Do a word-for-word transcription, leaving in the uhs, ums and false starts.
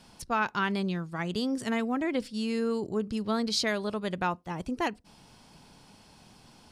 spot on in your writings, and I wondered if you would be willing to share a little bit about that. I think that